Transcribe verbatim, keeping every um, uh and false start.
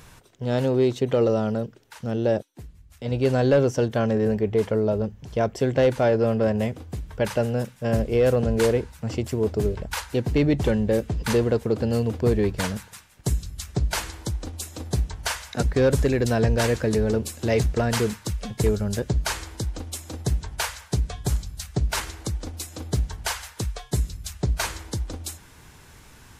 ഞാൻ ഉപയോഗിച്ചിട്ടുള്ളതാണ്. നല്ല എനിക്ക് നല്ല റിസൾട്ടാണ് ഇതിൽ നിന്ന് കിട്ടിയിട്ടുള്ളത്. ക്യാപ്സ്യൂൾ ടൈപ്പ് ആയതുകൊണ്ട് തന്നെ പെട്ടെന്ന് എയർ ഒന്നും കയറി നശിച്ചു പോത്തുകയില്ല. എപ്പി ബിറ്റ് ഉണ്ട്. ഇതിവിടെ കൊടുക്കുന്നത് മുപ്പത് രൂപയ്ക്കാണ്. അക്വേറിയത്തിലിടുന്ന അലങ്കാര കല്ലുകളും ലൈഫ് പ്ലാന്റും ഒക്കെ ഇവിടെ ഉണ്ട്.